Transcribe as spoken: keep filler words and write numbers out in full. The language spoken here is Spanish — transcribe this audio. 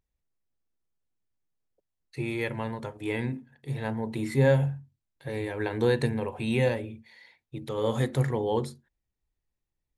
Sí, hermano, también en las noticias, eh, hablando de tecnología y, y todos estos robots.